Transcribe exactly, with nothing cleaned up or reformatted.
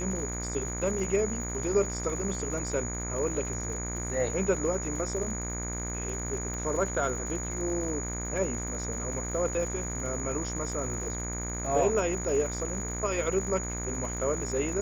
تستخدمه استخدام ايجابي وتقدر تستخدمه استخدام سلبي. هقول لك ازاي. ازاي انت دلوقتي مثلا اتفرجت على فيديو هايف مثلا او محتوى تافه ملوش مثلا لازمه، فايه اللي هيبدا يحصل؟ انت هيعرض لك المحتوى اللي زي ده